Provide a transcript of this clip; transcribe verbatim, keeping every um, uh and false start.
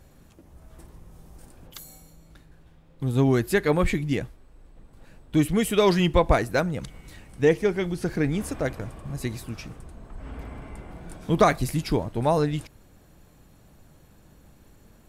Грузовой отсек. А мы вообще где? То есть мы сюда уже не попасть, да, мне? Да я хотел как бы сохраниться так-то, на всякий случай. Ну так, если что, а то мало ли.